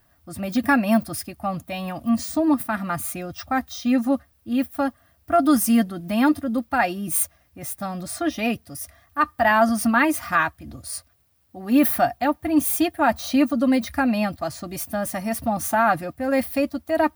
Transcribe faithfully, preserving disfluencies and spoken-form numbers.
Os medicamentos que contenham insumo farmacêutico ativo, I F A, produzido dentro do país, estando sujeitos a prazos mais rápidos. O I F A é o princípio ativo do medicamento, a substância responsável pelo efeito terapêutico